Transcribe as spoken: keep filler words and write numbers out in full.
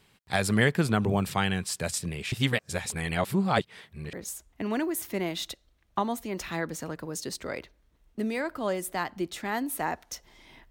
As America's number one finance destination. And when it was finished, almost the entire basilica was destroyed. The miracle is that the transept